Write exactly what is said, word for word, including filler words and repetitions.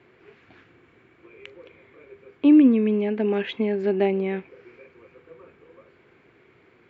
имени меня домашнее задание